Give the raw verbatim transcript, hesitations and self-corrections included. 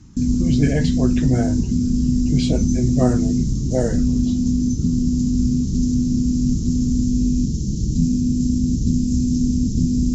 Use the export command to set environment variables.